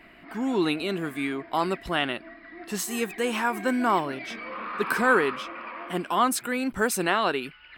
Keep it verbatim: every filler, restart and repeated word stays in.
grueling interview on the planet to see if they have the knowledge, the courage, and on-screen personality